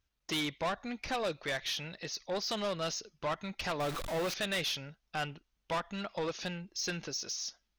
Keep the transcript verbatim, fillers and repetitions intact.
The Barton-Kellogg reaction is also known as Barton-Kellogg olefination and Barton olefin synthesis.